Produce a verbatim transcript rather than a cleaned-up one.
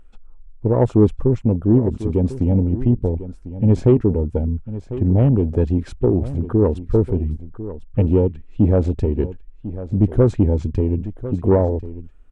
but also his personal grievance against the enemy people and his hatred of them demanded that he expose the girl's perfidy. And yet he hesitated. Because he hesitated, he growled,